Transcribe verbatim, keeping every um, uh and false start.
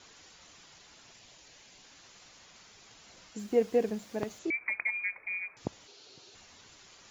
Сбер, первенство России.